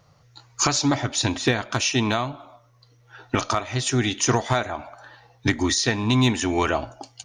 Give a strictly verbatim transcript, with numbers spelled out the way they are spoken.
Xas ma ḥebsent tiɛeqqacin-a, lqerḥ-is ur yettruḥ ara deg wussan-nni imezwura.